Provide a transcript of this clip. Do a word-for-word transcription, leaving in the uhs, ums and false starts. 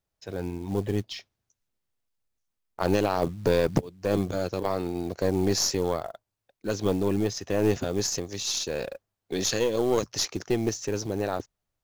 مثلا مودريتش. هنلعب بقدام بقى طبعا مكان ميسي، ولازم نقول ميسي تاني، فميسي مفيش مش هي هو التشكيلتين ميسي لازم نلعب